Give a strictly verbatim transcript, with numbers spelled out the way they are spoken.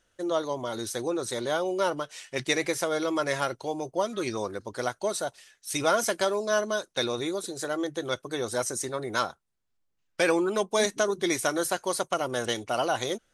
haciendo algo malo. Y segundo, si le dan un arma, él tiene que saberlo manejar cómo, cuándo y dónde. Porque las cosas, si van a sacar un arma, te lo digo sinceramente, no es porque yo sea asesino ni nada. Pero uno no puede estar utilizando esas cosas para amedrentar a la gente.